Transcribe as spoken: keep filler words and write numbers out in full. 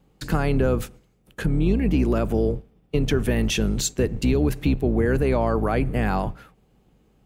kind of community level interventions that deal with people where they are right now